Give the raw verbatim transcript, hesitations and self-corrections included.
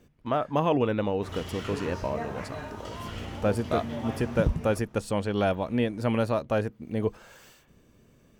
Mä, mä haluan enemmän uskoa, että se on tosi epäonninen sattuma. Tai sitten, mut sitten, tai sitten se on silleen, va, niin, semmoinen, tai sitten niinku,